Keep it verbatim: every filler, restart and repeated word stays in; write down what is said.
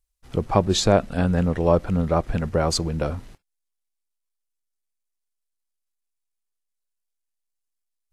It'll publish that, and then it'll open it up in a browser window.